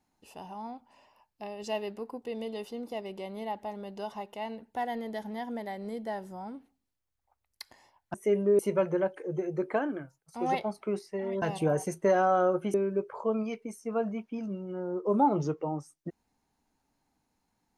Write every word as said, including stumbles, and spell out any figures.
différent. Euh, j'avais beaucoup aimé le film qui avait gagné la Palme d'Or à Cannes, pas l'année dernière, mais l'année d'avant. C'est le festival de, la, de, de Cannes, parce que ouais. je pense que c'est... Oui, ah, tu as assisté à le premier festival des films au monde, je pense.